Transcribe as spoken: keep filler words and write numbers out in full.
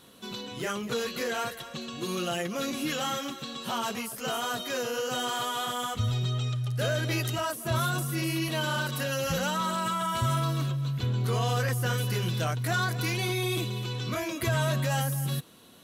yang bergerak mulai menghilang, habislah gelap, terbitlah sang sinar terang. Goresan tinta Kartini menggagas